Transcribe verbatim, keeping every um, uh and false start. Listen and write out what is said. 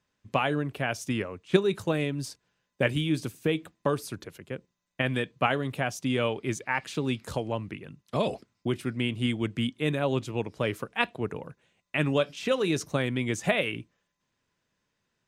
Byron Castillo. Chile claims that he used a fake birth certificate and that Byron Castillo is actually Colombian. Oh. Which would mean he would be ineligible to play for Ecuador. And what Chile is claiming is, hey,